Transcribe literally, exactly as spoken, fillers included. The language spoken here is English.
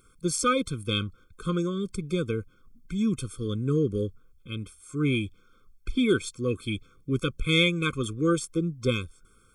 The sight of them coming all together, beautiful and noble and free, pierced Loki with a pang that was worse than death.